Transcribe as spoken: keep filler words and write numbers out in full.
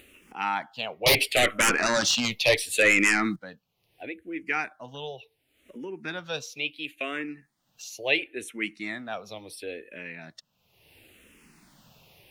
I uh, can't wait to talk about L S U, Texas A and M, but I think we've got a little a little bit of a sneaky fun slate this weekend. That was almost a, a, a